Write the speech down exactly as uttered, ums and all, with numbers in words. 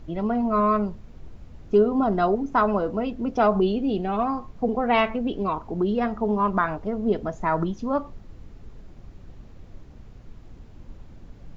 thì nó mới ngon, chứ mà nấu xong rồi mới mới cho bí thì nó không có ra cái vị ngọt của bí, ăn không ngon bằng cái việc mà xào bí trước.